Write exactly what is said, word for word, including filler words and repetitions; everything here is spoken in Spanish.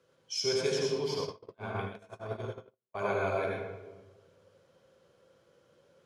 Suecia supuso una amenaza mayor para la región.